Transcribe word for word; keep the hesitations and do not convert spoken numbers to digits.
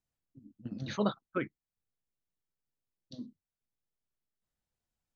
嗯，你说的很对。嗯。